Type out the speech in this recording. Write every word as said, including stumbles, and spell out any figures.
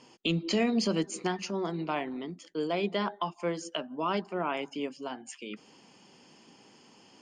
In terms of its natural environment, Lleida offers a wide variety of landscape.